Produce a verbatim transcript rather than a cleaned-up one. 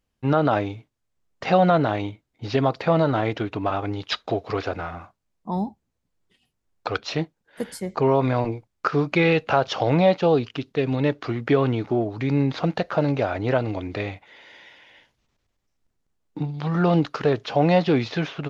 갓난 아이, 태어난 아이, 이제 막 태어난 아이들도 많이 죽고 그러잖아. 어? 그렇지? 그치? 그러면 그게 다 정해져 있기 때문에 불변이고 우리는 선택하는 게 아니라는 건데, 물론 그래, 정해져 있을 수도